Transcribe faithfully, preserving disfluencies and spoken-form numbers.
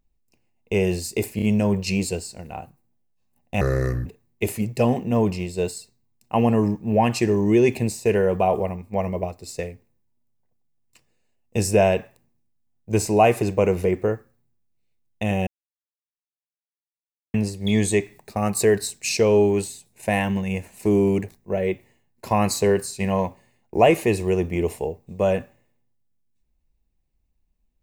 is if you know Jesus or not. And if you don't know Jesus, I want to want you to really consider about what I'm what I'm about to say. Is that this life is but a vapor, and music, concerts, shows, family, food, right? Concerts, you know, life is really beautiful, but